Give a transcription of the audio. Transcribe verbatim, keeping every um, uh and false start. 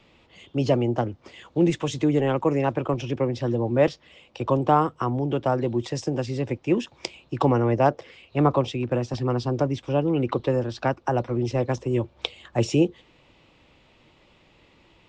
mitjambiental. Un dispositiu general coordinat pel Consorci Provincial de Bombers que compta amb un total de vuit-cents trenta-sis efectius i, com a novetat, hem aconseguit per a aquesta Setmana Santa disposar d'un helicòpter de rescat a la província de Castelló. Així,